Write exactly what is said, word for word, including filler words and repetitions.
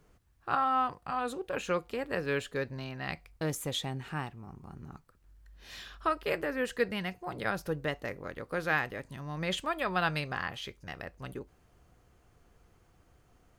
Ha az utasok kérdezősködnének, összesen hárman vannak. Ha kérdezősködnének, mondja azt, hogy beteg vagyok, az ágyat nyomom, és mondjon valami másik nevet, mondjuk